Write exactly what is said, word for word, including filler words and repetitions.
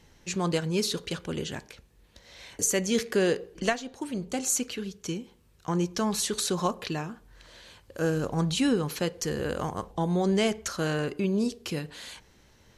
jugement dernier sur Pierre-Paul et Jacques. C'est-à-dire que là, j'éprouve une telle sécurité en étant sur ce roc-là, euh, en Dieu, en fait, euh, en, en mon être euh, unique.